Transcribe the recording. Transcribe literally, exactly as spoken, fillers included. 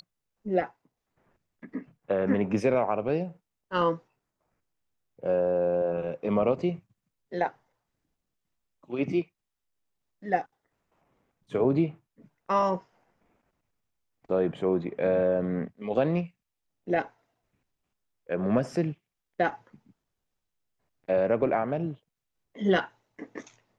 لا. آه، من الجزيرة العربية؟ اه. آه، إماراتي؟ لا. كويتي؟ لا. سعودي؟ اه. طيب سعودي. آم، مغني؟ لا. آه، ممثل؟ لا. آه، رجل أعمال؟ لا.